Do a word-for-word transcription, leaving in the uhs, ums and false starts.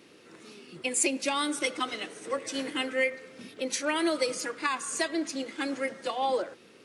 In Saint John's, they come in at fourteen hundred dollars. In Toronto, they surpass seventeen hundred dollars.